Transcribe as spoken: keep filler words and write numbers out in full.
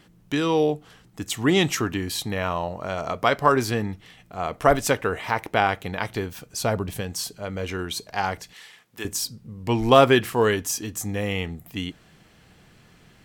bill that's reintroduced now, uh, a bipartisan uh, Private Sector Hackback and Active Cyber Defense uh, Measures Act that's beloved for its its name, the